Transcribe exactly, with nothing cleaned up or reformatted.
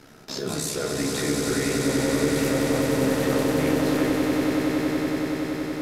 seventy-two three